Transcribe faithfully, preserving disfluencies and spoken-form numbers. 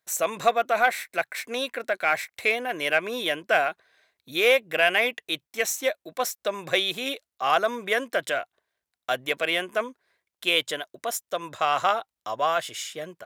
सम्भवतः श्लक्ष्णीकृतकाष्ठेन निरमीयन्त, ये ग्रनैट् इत्यस्य उपस्तम्भैः आलम्ब्यन्त च। अद्यपर्यन्तं केचन उपस्तम्भाः अवाशिष्यन्त।